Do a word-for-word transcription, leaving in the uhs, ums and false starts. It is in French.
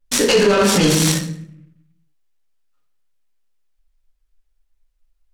Edward Smith.